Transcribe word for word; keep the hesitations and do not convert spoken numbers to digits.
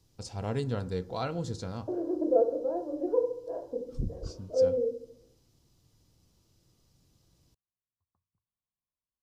잘 아래인 줄 알았는데 꽈알못이었잖아. 나도 꽈알못이야? 진짜.